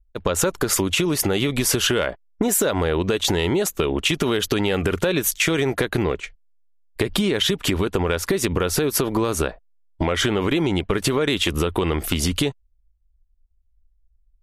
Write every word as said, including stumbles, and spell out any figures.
Посадка случилась на юге США. Не самое удачное место, учитывая, что неандерталец черен как ночь. Какие ошибки в этом рассказе бросаются в глаза? Машина времени противоречит законам физики,